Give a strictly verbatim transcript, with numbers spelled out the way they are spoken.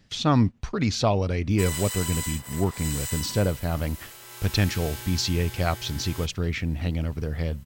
some pretty solid idea of what they're going to be working with instead of having potential B C A caps and sequestration hanging over their head